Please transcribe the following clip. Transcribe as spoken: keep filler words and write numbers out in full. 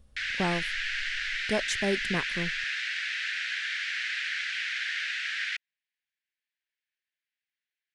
twelve. Dutch baked mackerel.